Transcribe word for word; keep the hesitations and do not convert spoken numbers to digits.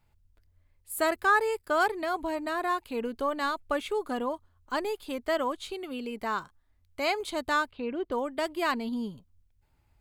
સરકારે કર ન ભરનારા ખેડૂતોના પશુઘરો અને ખેતરો છીનવી લીધા, તેમ છતાં ખેડૂતો ડગ્યા નહીં.